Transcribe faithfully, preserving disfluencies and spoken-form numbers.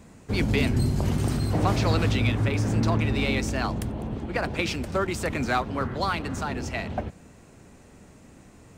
Where you been? Functional imaging interface isn't talking to the A S L. We got a patient thirty seconds out and we're blind inside his head.